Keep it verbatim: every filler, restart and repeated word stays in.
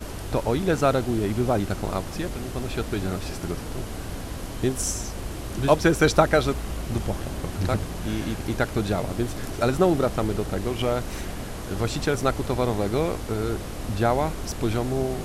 to o ile zareaguje i wywali taką aukcję, to nie ponosi odpowiedzialności z tego tytułu. Więc opcja jest też taka, że dupochron, tak? I, i, I tak to działa. Więc, ale znowu wracamy do tego, że właściciel znaku towarowego y, działa z poziomu